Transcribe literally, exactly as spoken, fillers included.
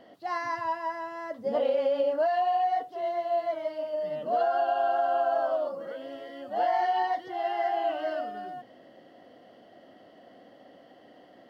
Щедрий вечір, добрий вечір.